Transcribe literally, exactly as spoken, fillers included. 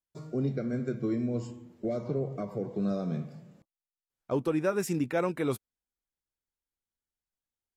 únicamente tuvimos cuatro, afortunadamente. Autoridades indicaron que los